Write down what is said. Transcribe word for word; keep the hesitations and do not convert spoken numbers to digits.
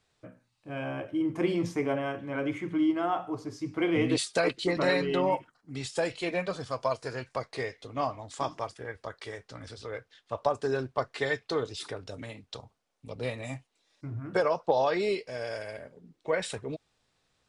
eh, intrinseca ne- nella disciplina o se si Mi prevede stai che tu superalleni. chiedendo, mi stai chiedendo se fa parte del pacchetto? No, non fa parte del pacchetto, nel senso che fa parte del pacchetto il riscaldamento, va bene? Mhm. Però poi eh, questa è comunque